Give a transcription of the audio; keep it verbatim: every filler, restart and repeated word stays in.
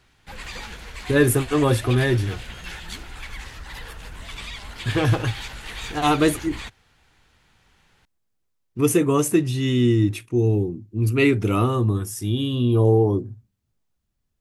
Sério, você não gosta de comédia? Ah, mas você gosta de, tipo, uns meio drama, assim, ou...